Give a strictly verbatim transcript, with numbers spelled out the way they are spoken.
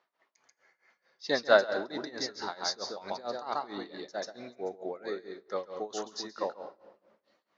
现在，独立电视台是皇家大会演在英国国内的播出机构。